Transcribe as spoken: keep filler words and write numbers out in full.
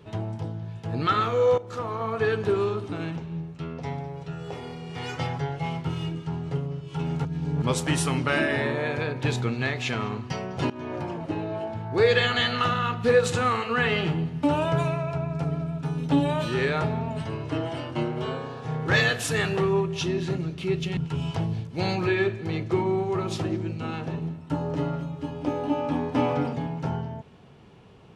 and my old car didn't do a thing. Must be some bad disconnection way down in my piston ring. Yeah, rats and roaches in the kitchen won't let me go to sleep at night.